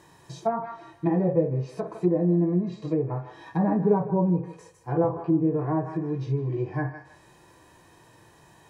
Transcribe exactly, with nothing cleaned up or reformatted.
ما على باليش سقسي لاني انا مانيش طبيبه. انا عندي لا كوميكس الوغ كي ندير غاسل وجهي وليه. ها